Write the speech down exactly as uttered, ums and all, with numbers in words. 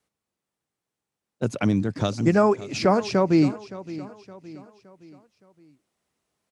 That's, I mean, they're cousins. You know, Sean Shelby.